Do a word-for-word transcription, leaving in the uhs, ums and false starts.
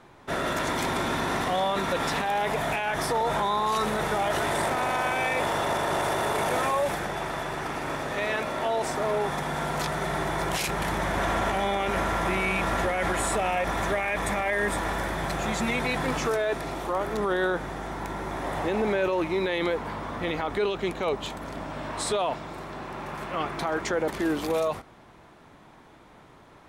On the tag axle on the driver's side. There we go. And also on the driver's side drive tires. She's knee deep in tread, front and rear, in the middle, you name it. Anyhow, good looking coach. So, uh, tire tread up here as well.